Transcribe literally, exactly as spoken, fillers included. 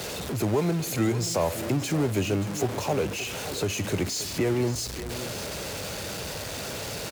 The woman threw herself into revision for college so she could experience